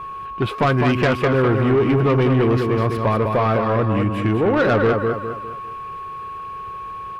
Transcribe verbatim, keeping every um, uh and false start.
Just find the Decast on there, review it, even though maybe you're listening on Spotify or on YouTube or wherever.